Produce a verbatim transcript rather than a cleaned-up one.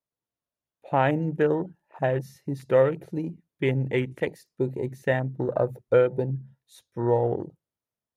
Pineville has historically been a textbook example of urban sprawl.